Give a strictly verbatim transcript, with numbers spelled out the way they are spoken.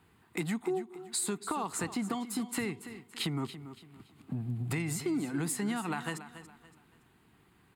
Et du coup, ce corps, cette identité qui me désigne, le Seigneur la reste.